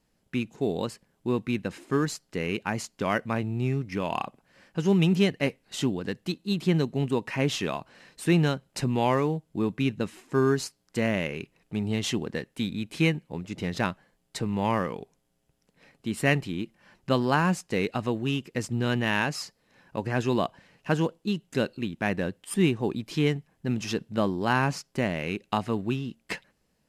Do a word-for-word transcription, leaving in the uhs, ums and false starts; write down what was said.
because will be the first day I start my new job. 他说明天诶是我的第一天的工作开始哦，所以呢 tomorrow will be the first day， 明天是我的第一天，我们就填上 tomorrow。 第三题 The last day of a week is known as OK 他说了，他说一个礼拜的最后一天，那么就是 the last day of a week。